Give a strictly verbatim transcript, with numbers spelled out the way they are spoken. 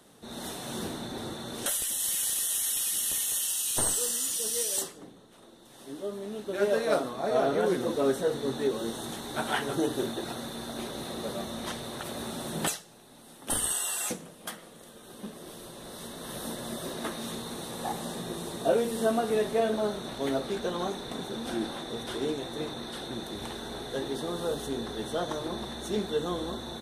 En dos minutos ya está llegando. Ahí va, qué bueno. Cabezazo contigo. ¿Has visto esa máquina que arma con la pita nomás? Este, en stream. Las que son simples, ¿no? Simples son, ¿no?